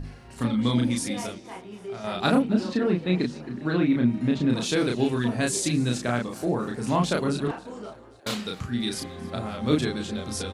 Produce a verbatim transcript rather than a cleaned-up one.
from the moment he sees him. Uh, I don't necessarily think it's really even mentioned in the show that Wolverine has seen this guy before, because Longshot wasn't really the previous uh, Mojo Vision episode.